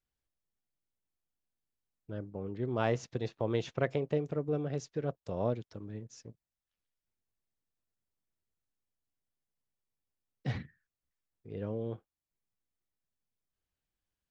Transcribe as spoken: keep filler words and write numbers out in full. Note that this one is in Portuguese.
É bom demais, principalmente para quem tem problema respiratório também, assim. Vira um,